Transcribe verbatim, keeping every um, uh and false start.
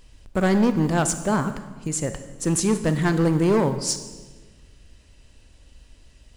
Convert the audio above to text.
"But I needn't ask that," he said, "since you've been handling the oars."